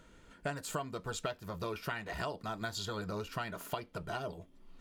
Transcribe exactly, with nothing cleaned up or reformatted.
And it's from the perspective of those trying to help, not necessarily those trying to fight the battle.